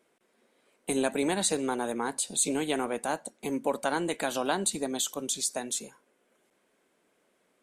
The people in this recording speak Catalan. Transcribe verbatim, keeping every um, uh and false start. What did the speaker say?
En la primera setmana de maig, si no hi ha novetat, en portaran de casolans i de més consistència.